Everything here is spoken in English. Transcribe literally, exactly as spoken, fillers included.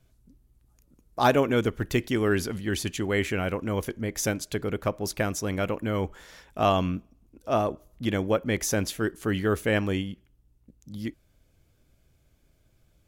I don't know the particulars of your situation. I don't know if it makes sense to go to couples counseling. I don't know, um, uh, you know, what makes sense for, for your family. You,